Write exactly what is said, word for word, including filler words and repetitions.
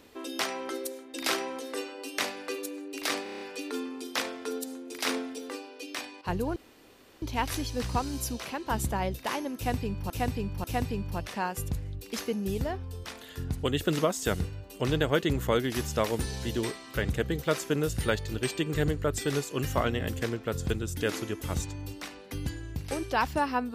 Hallo und herzlich willkommen zu Camperstyle, deinem Camping-Pod- Camping-Pod- Camping-Podcast. Ich bin Nele. Und ich bin Sebastian. Und in der heutigen Folge geht es darum, wie du deinen Campingplatz findest, vielleicht den richtigen Campingplatz findest und vor allen Dingen einen Campingplatz findest, der zu dir passt. Und dafür haben